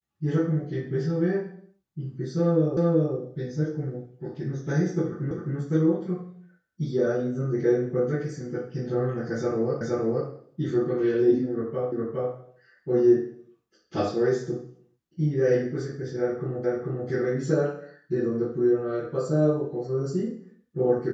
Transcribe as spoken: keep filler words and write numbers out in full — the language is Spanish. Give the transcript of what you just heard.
Y era como que empiezo a ver, y empiezo a pensar como, ¿por qué no está esto? ¿Por qué no, por qué no está lo otro? Y ya ahí es donde cae en cuenta que, se entra- que entraron a la casa a robar, casa a robar. Y fue cuando ya le dije a mi papá, mi papá, oye, pasó esto. Y de ahí pues empecé a dar como, dar como que revisar de dónde pudieron haber pasado, cosas así, porque